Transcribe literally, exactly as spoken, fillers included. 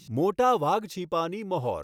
મોટા વાઘછીપાની મહોર